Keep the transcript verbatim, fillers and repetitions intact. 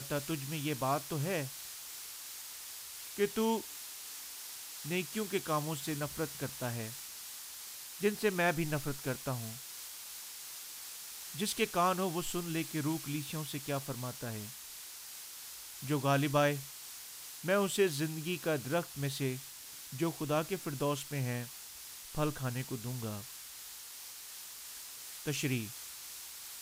لگتا تجھ میں یہ بات تو ہے کہ تو نیکیوں کے کاموں سے نفرت کرتا ہے جن سے میں بھی نفرت کرتا ہوں۔ جس کے کان ہو وہ سن لے کہ روح کلیسیوں سے کیا فرماتا ہے۔ جو غالب آئے میں اسے زندگی کا درخت میں سے جو خدا کے فردوس میں ہے پھل کھانے کو دوں گا۔ تشریح: